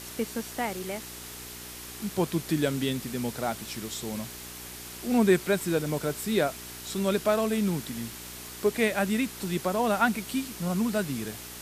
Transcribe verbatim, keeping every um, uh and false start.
spesso sterile? Un po' tutti gli ambienti democratici lo sono. Uno dei prezzi della democrazia sono le parole inutili, poiché ha diritto di parola anche chi non ha nulla da dire.